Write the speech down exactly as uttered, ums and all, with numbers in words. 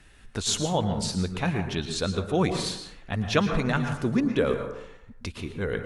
The swans and the carriages and the voice and jumping out of the window. Dickie Urich